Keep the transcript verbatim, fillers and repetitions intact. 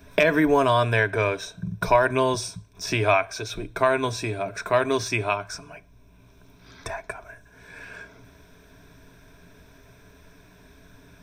everyone on there goes, Cardinals, Seahawks this week. Cardinals, Seahawks. Cardinals, Seahawks. I'm like, dadgummit.